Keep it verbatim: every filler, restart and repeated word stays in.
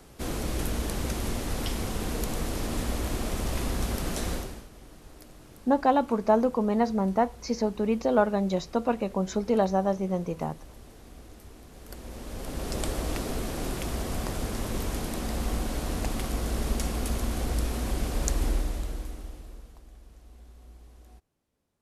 No cal aportar el document esmentat si s'autoritza l'òrgan gestor perquè consulti les dades d'identitat.